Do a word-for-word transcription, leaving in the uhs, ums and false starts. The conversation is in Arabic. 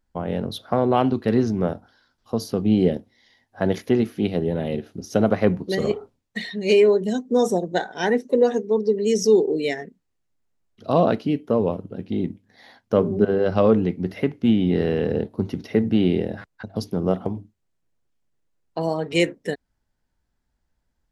معينة، وسبحان الله عنده كاريزما خاصة بيه يعني. هنختلف فيها دي أنا عارف، بس أنا بحبه ما هي بصراحة. هي وجهات نظر بقى، عارف، كل واحد برضو ليه ذوقه يعني. اه اكيد طبعا اكيد. طب مم. آه، هقول لك بتحبي آه، كنت بتحبي حسن حسني الله يرحمه؟ اه جدا.